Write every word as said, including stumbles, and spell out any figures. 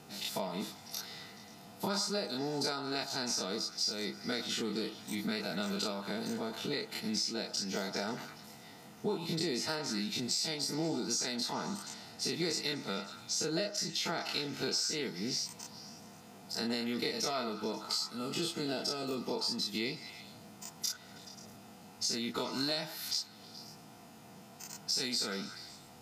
fine. If I select them all down the left hand side, so making sure that you've made that number darker, and if I click and select and drag down, what you can do is handily, you can change them all at the same time. So if you go to input, selected track input series, and then you'll get a dialog box, and I'll just bring that dialog box into view. So you've got left, so you, sorry,